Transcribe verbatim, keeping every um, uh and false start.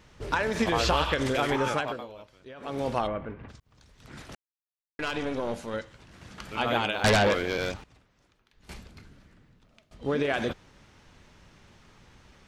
I didn't see the shotgun. I mean the sniper go off. Yep, I'm going power weapon. You're not even going for it. I got it. I got it. Yeah. Where they at?